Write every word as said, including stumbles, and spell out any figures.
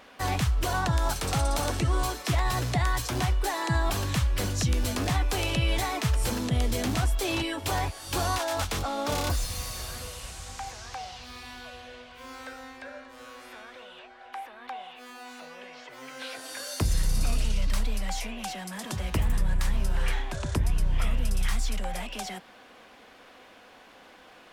趣味じゃまるでかなわないわ。媚びに走るだけじゃ